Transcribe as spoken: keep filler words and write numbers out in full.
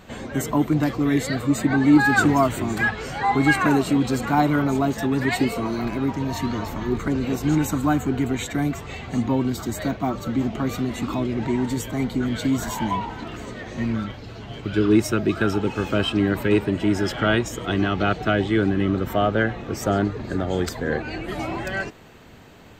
this open declaration of who she believes that you are, Father. We just pray that you would just guide her in a life to live with you, Father, in everything that she does, Father. We pray that this newness of life would give her strength and boldness to step out, to be the person that you called her to be. We just thank you in Jesus' name. Amen. Julissa, because of the profession of your faith in Jesus Christ, I now baptize you in the name of the Father, the Son, and the Holy Spirit.